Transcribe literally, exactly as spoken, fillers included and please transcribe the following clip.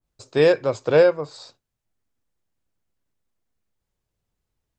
te- das trevas.